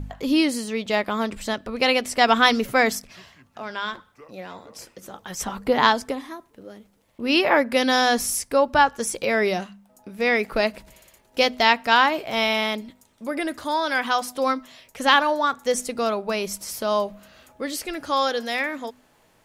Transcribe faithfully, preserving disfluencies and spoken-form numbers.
He uses reject one hundred percent, but we got to get this guy behind me first. Or not. You know, it's, it's, all, it's all good. I was going to help you, buddy. We are going to scope out this area very quick. Get that guy, and we're going to call in our Hellstorm because I don't want this to go to waste. So we're just going to call it in there.